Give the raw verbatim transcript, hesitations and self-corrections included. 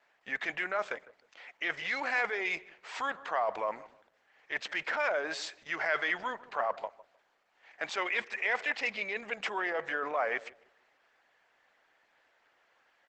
you can do nothing. If you have a fruit problem, it's because you have a root problem. And so if after taking inventory of your life,